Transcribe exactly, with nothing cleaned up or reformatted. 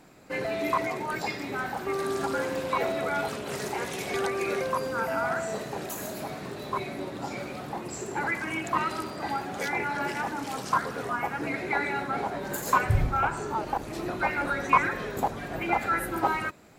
Everybody's welcome to one carry-on item and one personal item. Your carry-on must be in the box, right over here. And your personal item.